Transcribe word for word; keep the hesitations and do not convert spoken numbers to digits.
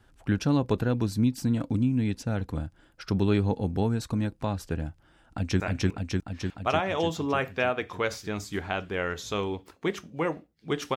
включала потребу зміцнення унійної церкви, що було його обов'язком як пастиря. But I also like the other questions you had there. So which where which one